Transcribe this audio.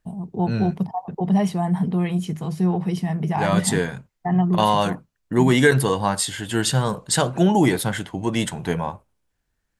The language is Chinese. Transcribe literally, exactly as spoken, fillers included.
呃，我我嗯，不太我不太喜欢很多人一起走，所以我会喜欢比较安全了解。单的路去呃，走。如果一个人走的话，其实就是像像公路也算是徒步的一种，对吗？